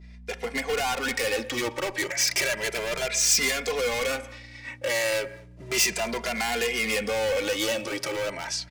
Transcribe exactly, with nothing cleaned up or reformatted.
después mejorarlo y crear el tuyo propio. Créeme que te voy a ahorrar cientos de horas eh, visitando canales y viendo, leyendo y todo lo demás.